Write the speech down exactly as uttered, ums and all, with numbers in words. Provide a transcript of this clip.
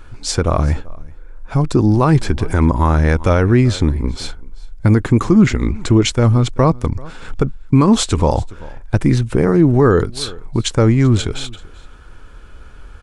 said I, how delighted am I at thy reasonings, and the conclusion to which thou hast brought them, but most of all at these very words which thou usest.